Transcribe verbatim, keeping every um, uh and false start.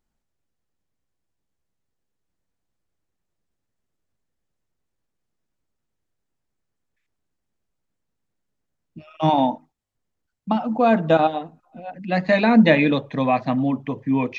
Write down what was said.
No, ma guarda, eh, la Thailandia io l'ho trovata molto più